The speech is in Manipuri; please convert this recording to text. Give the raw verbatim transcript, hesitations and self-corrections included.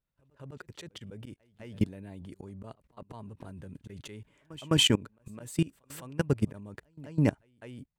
ꯊꯕꯛ ꯆꯠꯇ꯭ꯔꯤꯕꯒꯤ ꯑꯩꯒꯤ ꯂꯅꯥꯏꯒꯤ ꯑꯣꯏꯕ ꯑꯄꯥꯝꯕ ꯄꯥꯟꯗꯝ ꯂꯩꯖꯩ, ꯑꯃꯁꯨꯡ ꯃꯁꯤ ꯐꯪꯅꯕꯒꯤꯗꯃꯛ ꯑꯩꯅ ꯑꯩ